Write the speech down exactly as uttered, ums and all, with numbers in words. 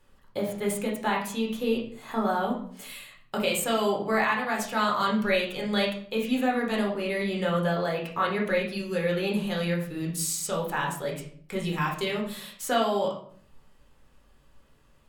If this gets back to you, Kate, hello. Okay, so we're at a restaurant on break, and like if you've ever been a waiter, you know that like on your break you literally inhale your food so fast, like because you have to. So